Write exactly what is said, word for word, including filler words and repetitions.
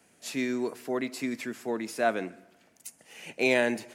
two forty-two through forty-seven. And